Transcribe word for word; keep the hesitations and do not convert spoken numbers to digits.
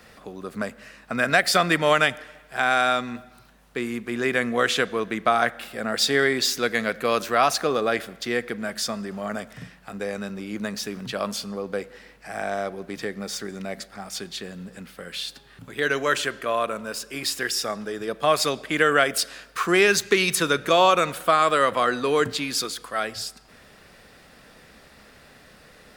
hold of me. And then next Sunday morning, um, be, be leading worship. We'll be back in our series looking at God's rascal, the life of Jacob, next Sunday morning. And then in the evening, Stephen Johnson will be uh, will be taking us through the next passage in, in First. We're here to worship God on this Easter Sunday. The Apostle Peter writes, "Praise be to the God and Father of our Lord Jesus Christ.